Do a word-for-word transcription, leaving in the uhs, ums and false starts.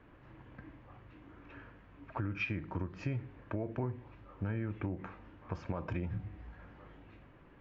включи крути попой на ютуб посмотри